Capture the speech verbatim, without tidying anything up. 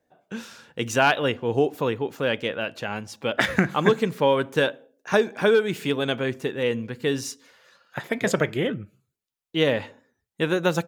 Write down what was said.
Exactly. Well, hopefully, hopefully I get that chance. But I'm looking forward to it. How how are we feeling about it then? Because I think it's a big game. Yeah, yeah. There's a